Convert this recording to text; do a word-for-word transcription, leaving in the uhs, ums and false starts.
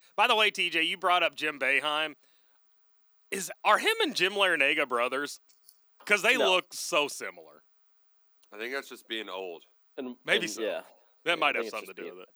By the way, T J, you brought up Jim Boeheim. Is are him and Jim Larrañaga brothers? Because they no. look so similar. I think that's just being old. And maybe and, so. Yeah. That yeah, might have something to do with it.